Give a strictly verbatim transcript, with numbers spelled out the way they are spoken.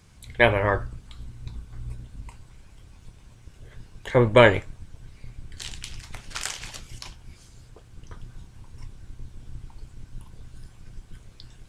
Not that hard. Chubby Bunny.